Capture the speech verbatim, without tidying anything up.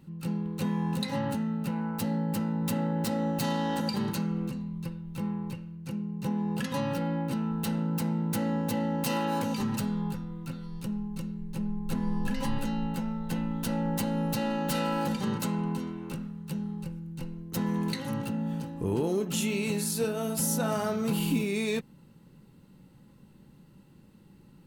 Oh Jesus, I'm here.